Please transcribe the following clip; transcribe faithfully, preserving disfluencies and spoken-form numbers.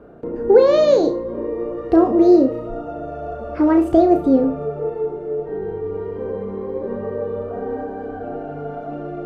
Wait! Don't leave. I want to stay with you.